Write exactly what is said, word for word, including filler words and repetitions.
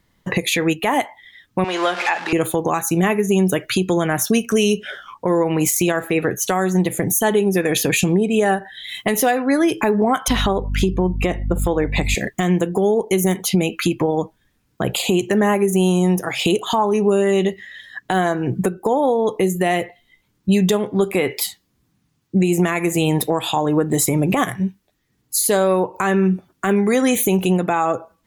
The picture we get when we look at beautiful glossy magazines like People and Us Weekly, or when we see our favorite stars in different settings or their social media. And so I really, I want to help people get the fuller picture. And the goal isn't to make people like hate the magazines or hate Hollywood. Um, the goal is that you don't look at these magazines or Hollywood the same again. So I'm, I'm really thinking about